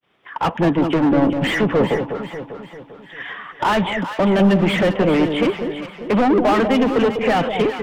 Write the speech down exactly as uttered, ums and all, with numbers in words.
আপনাদের জন্য শুভ হোক। আজ অন্যান্য বিষয় তো রয়েছে এবং বড়দিন উপলক্ষে আছে